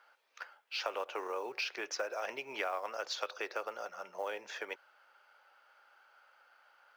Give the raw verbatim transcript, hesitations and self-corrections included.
Charlotte Roach gilt seit einigen Jahren als Vertreterin einer neuen Feministischen